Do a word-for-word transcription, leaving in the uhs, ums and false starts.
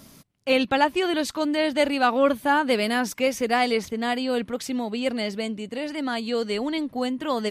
El Palacio de los Condes de Ribagorza de Benasque será el escenario el próximo viernes veintitrés de mayo de un encuentro de